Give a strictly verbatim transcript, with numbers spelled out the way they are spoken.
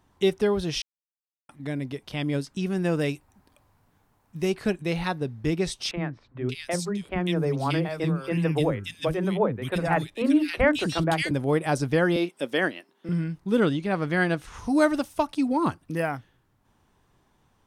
if there was a sh- gonna get cameos, even though they they could they had the biggest chance to do every cameo they wanted in, in the Void, but in the Void they could have had any character come back in the Void as a vari- a variant. Mm-hmm. Literally, you can have a variant of whoever the fuck you want. Yeah.